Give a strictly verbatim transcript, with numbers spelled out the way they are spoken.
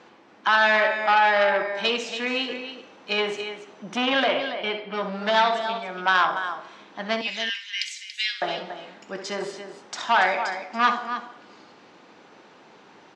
Our, our pastry is dele. It will melt in your mouth. And then you have this filling, which is tart.